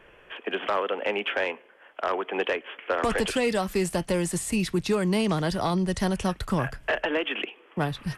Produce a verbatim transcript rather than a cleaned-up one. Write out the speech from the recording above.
It is valid on any train uh, within the dates that are But printed. The trade-off is that there is a seat with your name on it on the ten o'clock to Cork? Uh, allegedly. Right.